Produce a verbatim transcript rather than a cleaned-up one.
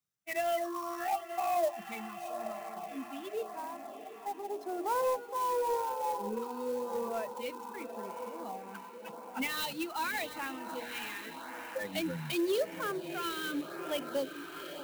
Okay, now baby top. Ooh, it's pretty, pretty cool. Now, you are a talented man. And, and you come from, like, the